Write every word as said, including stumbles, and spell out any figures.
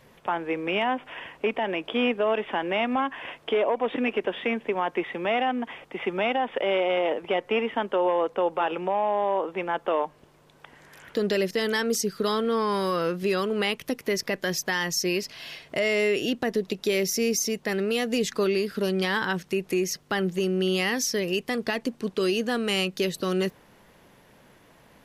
πανδημίας, ήταν εκεί, δώρησαν αίμα και όπως είναι και το σύνθημα της, ημέρα, της ημέρας, ε, διατήρησαν το, το παλμό δυνατό. Τον τελευταίο ενάμιση χρόνο βιώνουμε έκτακτες καταστάσεις. Ε, είπατε ότι και εσείς ήταν μια δύσκολη χρονιά αυτή της πανδημίας. Ήταν κάτι που το είδαμε και στον